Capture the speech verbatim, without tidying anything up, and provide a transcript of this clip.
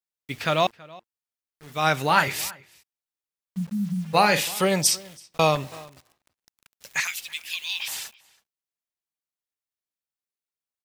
be cut off, revive life. Life, friends, um, have to be cut off.